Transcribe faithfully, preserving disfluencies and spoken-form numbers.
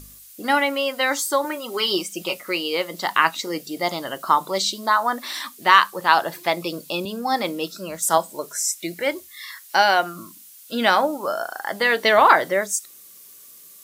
You know what I mean? There are so many ways to get creative and to actually do that and accomplishing that one, that without offending anyone and making yourself look stupid. Um, you know, uh, there there are. There's